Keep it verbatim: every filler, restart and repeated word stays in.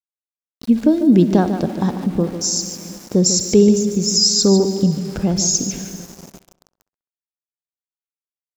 Even without the artworks, the space is so impressive.